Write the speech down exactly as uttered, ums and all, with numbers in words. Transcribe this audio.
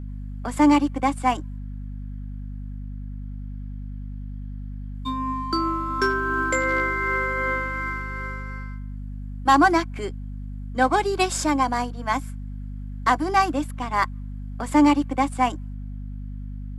お下がりください。まもなく上り列車が参ります。危ないですからお下がりください。